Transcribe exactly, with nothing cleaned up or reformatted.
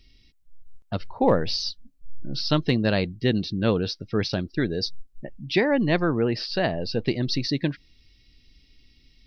Of course, something that I didn't notice the first time through this, Jarrah never really says that the M C C controls